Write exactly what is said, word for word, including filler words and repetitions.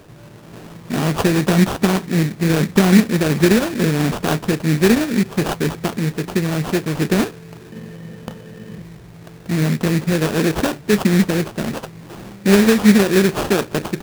Now so we're going to start with, we're done with our video, we're going to start clicking video, you push this button for two more seconds to go. And I'm going to hit the edit step, this means that it's done. Now you can get a little step, that's the